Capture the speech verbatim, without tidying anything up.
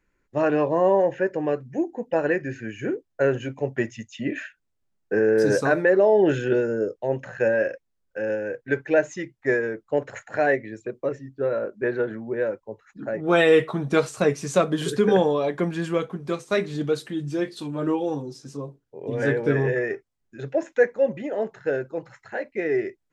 Valorant, en fait, on m'a beaucoup parlé de ce jeu, un jeu compétitif, C'est euh, un ça. mélange euh, entre euh, euh, le classique euh, Counter-Strike. Je ne sais pas si tu as déjà joué à Counter-Strike. Ouais, Counter-Strike, c'est ça. Mais justement, euh, comme j'ai joué à Counter-Strike, j'ai basculé direct sur Valorant, c'est ça. Ouais, Exactement. ouais. Je pense que c'est un combi entre euh, Counter-Strike et